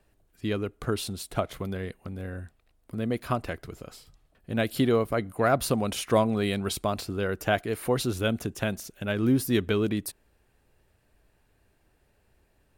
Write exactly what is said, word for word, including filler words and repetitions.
the other person's touch when they when they're when they make contact with us. In Aikido, if I grab someone strongly in response to their attack, it forces them to tense, and I lose the ability to